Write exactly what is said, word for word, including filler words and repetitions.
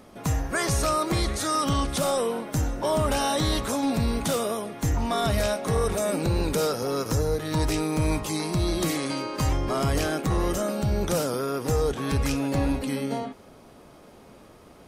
रेशमी चुल्ठो ओढाई घुम्ठो मायाको रंग भरिदिउँ कि मायाको रंग भरिदिउँ कि